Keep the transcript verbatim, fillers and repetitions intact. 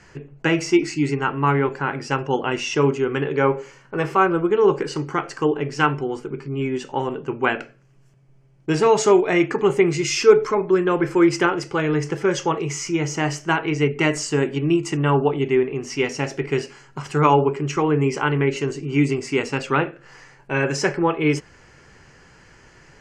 basics using that Mario Kart example I showed you a minute ago. And then finally, we're going to look at some practical examples that we can use on the web. There's also a couple of things you should probably know before you start this playlist. The first one is C S S. That is a dead cert. You need to know what you're doing in C S S because, after all, we're controlling these animations using C S S, right? Uh, the second one is